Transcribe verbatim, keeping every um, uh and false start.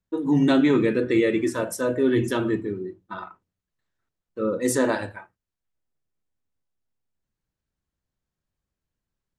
तो घूमना भी हो गया था तैयारी के साथ साथ और एग्जाम देते हुए। हाँ, तो ऐसा रहा था।